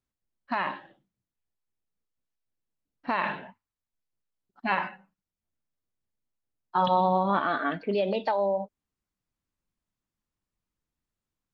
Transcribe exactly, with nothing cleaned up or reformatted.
ค่ะค่ะค่ะอ๋ออ่าอ่าคือเรียนไม่โต